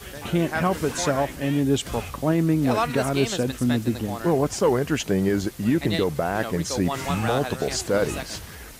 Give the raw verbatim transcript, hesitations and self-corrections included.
can't help itself, and it is proclaiming yeah, what God has said from the beginning. Well, what's so interesting is you can yet, go back you know, and see multiple studies